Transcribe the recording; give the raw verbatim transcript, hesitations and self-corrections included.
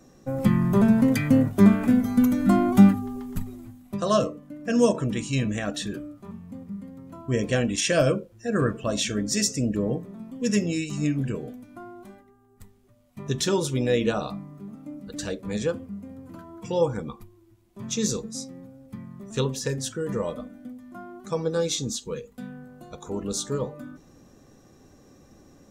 Hello and welcome to Hume How To. We are going to show how to replace your existing door with a new Hume door. The tools we need are a tape measure, claw hammer, chisels, Phillips head screwdriver, combination square, a cordless drill.